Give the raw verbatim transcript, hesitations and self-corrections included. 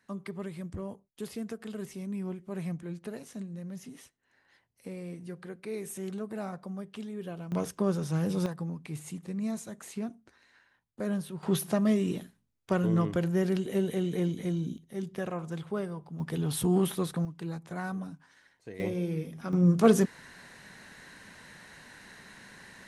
Aunque, por ejemplo, yo siento que el Resident Evil, por ejemplo, el tres el Nemesis, eh, yo creo que se lograba como equilibrar ambas cosas, ¿sabes? O sea, como que sí tenías acción, pero en su justa medida, para no Mm, perder el, el, el, el, el- el terror del juego, como que los sustos, como que la trama. sí. Eh, a mí me parece